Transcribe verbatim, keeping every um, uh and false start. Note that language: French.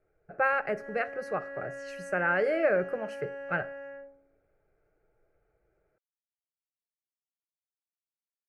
Pas être ouverte le soir, quoi. Si je suis salariée, euh, comment je fais? Voilà.